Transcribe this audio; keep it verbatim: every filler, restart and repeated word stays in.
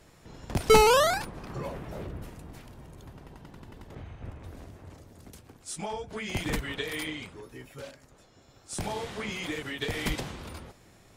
Smoke weed every day. Good effect. Smoke weed every day.